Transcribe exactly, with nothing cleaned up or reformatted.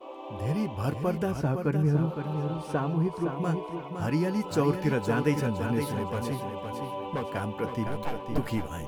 धेरै भरपर्दा सहकर्मीहरू सामूहिक रूपमा हरियाली चौरतिर जाँदैछन् भन्ने सुनेपछि म कामप्रति दुखी भएँ।